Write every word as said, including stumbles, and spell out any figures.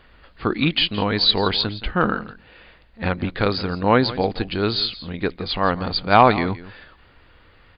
for each noise source in turn. And because their noise voltages, when we get this R M S value,